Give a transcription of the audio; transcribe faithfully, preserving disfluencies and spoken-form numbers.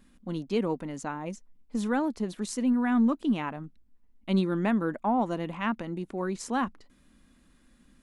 When he did open his eyes, his relatives were sitting around looking at him, and he remembered all that had happened before he slept.